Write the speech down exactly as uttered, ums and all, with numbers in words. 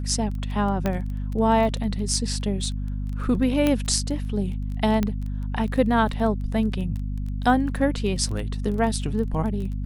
except, however, Wyatt and his sisters, who behaved stiffly, and, I could not help thinking, uncourteously to the rest of the party.